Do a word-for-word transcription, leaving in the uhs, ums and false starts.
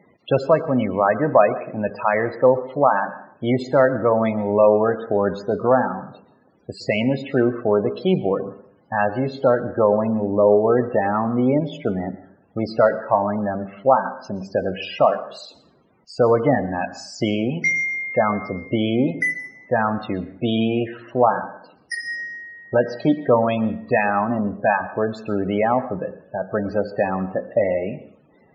Just like when you ride your bike and the tires go flat, you start going lower towards the ground. The same is true for the keyboard. As you start going lower down the instrument, we start calling them flats instead of sharps. So again, that's C, down to B, down to B flat. Let's keep going down and backwards through the alphabet. That brings us down to A.